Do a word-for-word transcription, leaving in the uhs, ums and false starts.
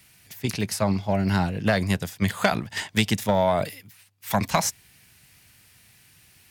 fick liksom ha den här lägenheten för mig själv. Vilket var fantastiskt.